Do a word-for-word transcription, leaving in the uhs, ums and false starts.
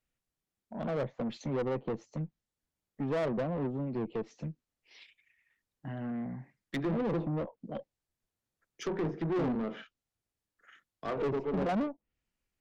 Ona başlamıştım. Yarıda kestim. Güzeldi ama uzun diye kestim. Ee, bir de evet, şimdi çok etkili onlar. Arka